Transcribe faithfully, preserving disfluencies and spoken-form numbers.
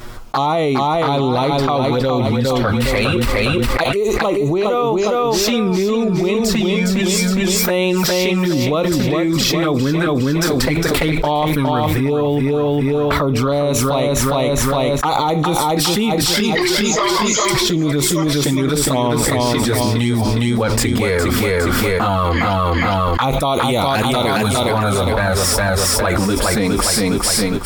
I I, I liked how like Widow used her cape. It, like Widow, Widow, she knew when to use things. She knew what to do. She knew when to when to take the cape off and reveal her dress. Like like like I I just I she she she she knew the she knew the she knew the song and she just knew knew what to give. Um um um. I thought yeah I thought it was one of the best best like lip sync sync sync